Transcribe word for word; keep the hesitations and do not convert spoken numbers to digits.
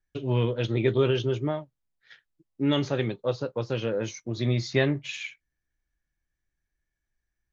o- as ligadoras nas mãos. Não necessariamente, ou, se- ou seja, as- os iniciantes,